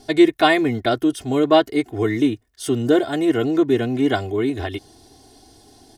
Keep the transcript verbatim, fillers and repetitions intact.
मागीर कांय मिनटांतूच मळबांत एक व्हडली, सुंदर आनी रंगबिरंगी रांगोळी घाली.